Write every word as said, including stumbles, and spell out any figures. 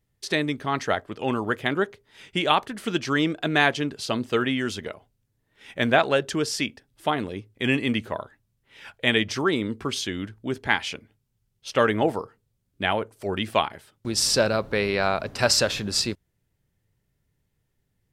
standing contract with owner Rick Hendrick, he opted for the dream imagined some thirty years ago. And that led to a seat, finally, in an IndyCar. And a dream pursued with passion. Starting over, now at forty-five. We set up a, uh, a test session to see